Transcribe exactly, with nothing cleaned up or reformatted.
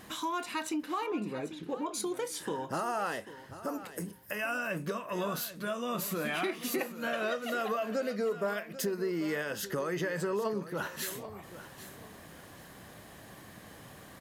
Hard hat and climbing ropes? What, what's all this for? Aye, I'm, I've got lost, lost the accent now, haven't I? But I'm going to go back to the uh, Scottish. It's a long class.